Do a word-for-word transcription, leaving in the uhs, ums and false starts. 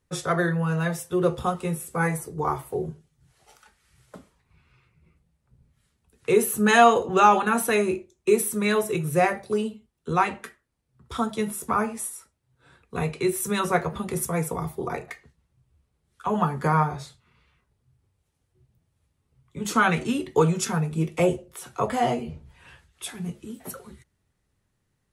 Strawberry one. Let's do the pumpkin spice waffle. It smells, well, when I say it smells exactly like pumpkin spice, like it smells like a pumpkin spice waffle. Like, oh my gosh. You trying to eat or you trying to get ate, okay? Trying to eat or